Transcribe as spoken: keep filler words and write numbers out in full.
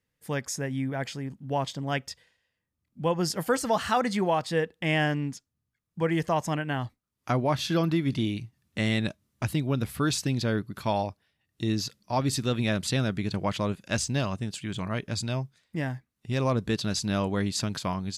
flicks that you actually watched and liked. What was, or first of all, how did you watch it, and what are your thoughts on it now? I watched it on D V D, and I think one of the first things I recall is obviously loving Adam Sandler because I watched a lot of S N L. I think that's what he was on, right? S N L? Yeah. He had a lot of bits on S N L where he sung songs,